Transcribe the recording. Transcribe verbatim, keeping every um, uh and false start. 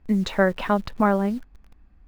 enter Count Marling.